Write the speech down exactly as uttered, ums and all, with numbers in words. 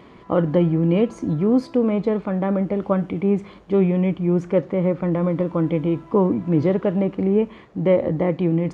और the units use to major fundamental quantities, जो unit use करते हैं फंडामेंटल क्वांटिटी को मेजर करने के लिए, दैट यूनिट्स